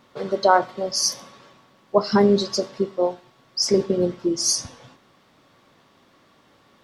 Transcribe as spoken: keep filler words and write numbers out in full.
In the darkness were hundreds of people sleeping in peace.